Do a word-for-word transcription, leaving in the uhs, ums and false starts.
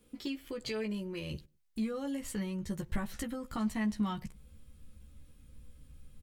Thank you for joining me. You're listening to the Profitable Content Marketing